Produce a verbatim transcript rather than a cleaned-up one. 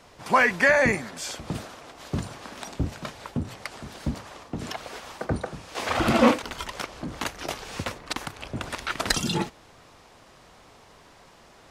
Play games!